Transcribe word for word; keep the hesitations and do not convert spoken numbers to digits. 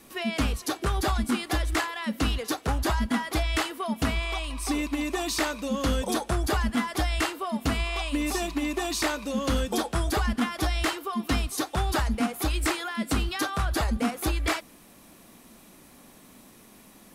diferente. No bonde das maravilhas, o quadrado é envolvente. Me, me deixa doido. O, o quadrado é envolvente. Me, de, me deixa doido. O, o quadrado é envolvente. Uma desce de ladinho, a outra desce, desce.